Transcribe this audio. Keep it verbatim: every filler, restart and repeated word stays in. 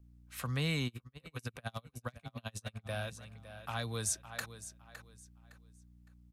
For me, it was about recognizing that I was I was I was